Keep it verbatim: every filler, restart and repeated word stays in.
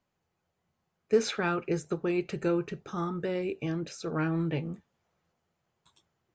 This route is the way to go to Palm Bay and surrounding.